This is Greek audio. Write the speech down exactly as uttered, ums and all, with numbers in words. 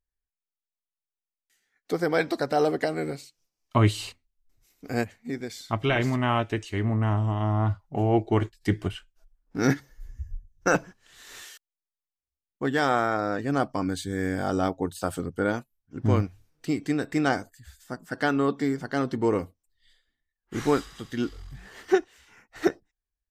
Το θέμα είναι το κατάλαβε κανένας. Όχι. Ε, είδες. Απλά είδες. Ήμουνα τέτοιο, ήμουνα ο awkward τύπος. για, για να πάμε σε άλλα awkward stuff εδώ πέρα. Λοιπόν, mm. τι, τι, τι να, θα, θα, κάνω ό,τι, θα κάνω ό,τι μπορώ. Λοιπόν, το τηλ...